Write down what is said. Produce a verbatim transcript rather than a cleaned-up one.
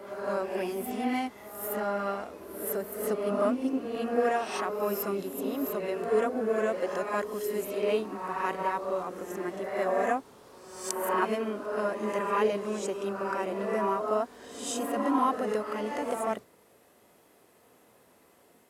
cu enzime, să, să, să plimbăm prin, prin gură și apoi să o înghițim, să o bem gură cu gură pe tot parcursul zilei, un pahar de apă aproximativ pe oră. Să avem uh, intervale lungi de timp în care nu bem apă și să bem o apă de o calitate foarte